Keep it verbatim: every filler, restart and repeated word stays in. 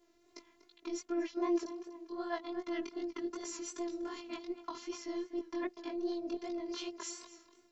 Disbursements were entered into the system by an officer without any independent checks.